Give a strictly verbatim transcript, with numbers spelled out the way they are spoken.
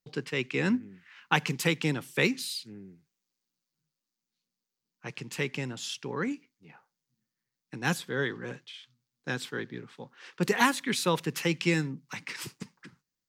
to take in. Mm. I can take in a face. Mm. I can take in a story. Yeah. And that's very rich. That's very beautiful. But to ask yourself to take in like